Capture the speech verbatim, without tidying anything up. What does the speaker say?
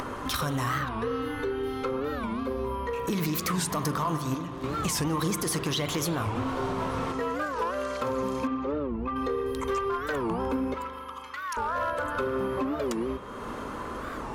renards. Ils vivent tous dans de grandes villes et se nourrissent de ce que jettent les humains.